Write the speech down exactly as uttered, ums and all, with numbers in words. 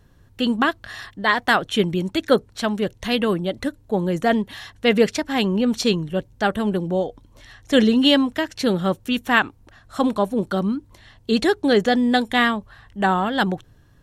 Kinh Bắc đã tạo chuyển biến tích cực trong việc thay đổi nhận thức của người dân về việc chấp hành nghiêm chỉnh luật giao thông đường bộ, xử lý nghiêm các trường hợp vi phạm, không có vùng cấm. Ý thức người dân nâng cao, đó là mục